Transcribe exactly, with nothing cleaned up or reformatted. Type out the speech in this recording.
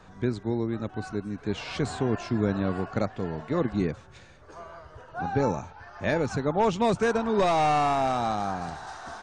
Bez golovi na posledните шест соочувања во Кратово. Георгиев на Бела. Еве сега можност еден нула.